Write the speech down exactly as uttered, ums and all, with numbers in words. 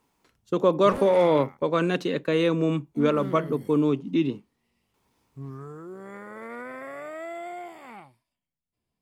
suko gorko o koko nati e kaye mum welo baɗɗo ponoji ɗiɗi.